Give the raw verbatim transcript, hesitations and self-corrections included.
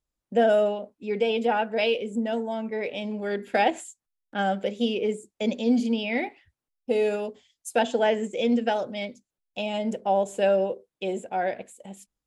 though your day job, right, is no longer in WordPress, uh, but he is an engineer who specializes in development and also is our